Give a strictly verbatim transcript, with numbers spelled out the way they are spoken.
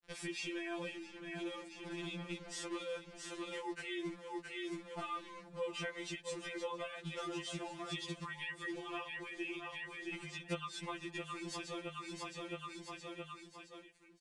Officially, sur European, European, um, world championships and things like that, you know, just, you know, just to bring everyone up with it, up with it, because it does make a difference, it's a difference, it's a difference, it's a difference, it's a difference.